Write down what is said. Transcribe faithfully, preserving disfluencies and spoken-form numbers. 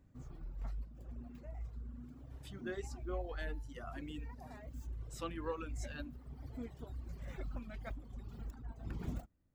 a few days ago, and yeah, I mean Sonny Rollins and